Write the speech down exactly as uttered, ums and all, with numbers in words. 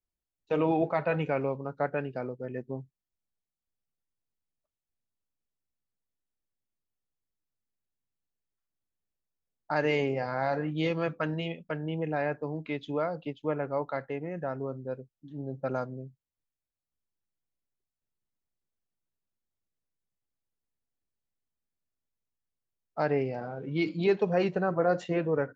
चलो वो कांटा निकालो, अपना कांटा निकालो पहले तो। अरे यार, ये मैं पन्नी पन्नी में लाया तो हूँ। केचुआ केचुआ लगाओ, कांटे में डालो अंदर न, तालाब में। अरे यार, ये ये तो भाई इतना बड़ा छेद हो रखा